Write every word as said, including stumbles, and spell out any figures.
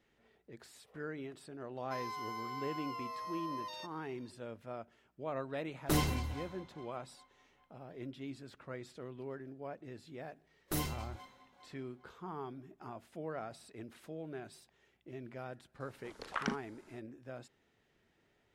experience in our lives where we're living between the times of uh, what already has been given to us uh, in Jesus Christ our Lord, and what is yet uh, to come uh, for us in fullness in God's perfect time. And thus